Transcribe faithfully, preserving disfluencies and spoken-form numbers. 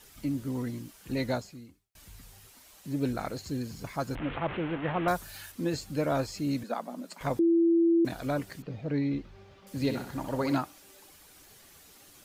ኢንዱሪንግ ሌጋሲ ዝብል አርእስቲ ዝሓዘት መጽሓፍ ተዘርጊሓላ ምስ ደራሲ ብዛዕባ መጽሓፍ ናይ ዕላል ክድሕሪ ዜና ክነቕርቦ ኢና